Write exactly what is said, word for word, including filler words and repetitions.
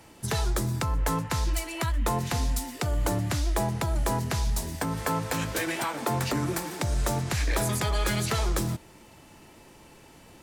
Baby, I don't want you. It's so simple and it's true.